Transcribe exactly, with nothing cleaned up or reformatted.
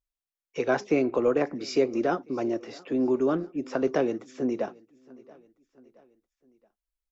Hegaztien koloreak biziak dira, baina testuinguruan itzalita gelditzen dira.